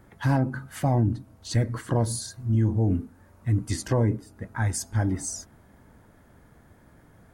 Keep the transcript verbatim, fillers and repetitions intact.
Hulk found Jack Frost's new home and destroyed the Ice Palace.